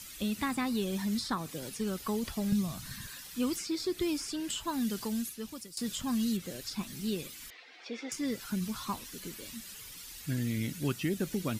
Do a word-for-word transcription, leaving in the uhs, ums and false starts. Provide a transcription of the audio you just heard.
诶，大家也很少的这个沟通了，尤其是对新创的公司或者是创意的产业，其实是很不好的，对不对？嗯，我觉得不管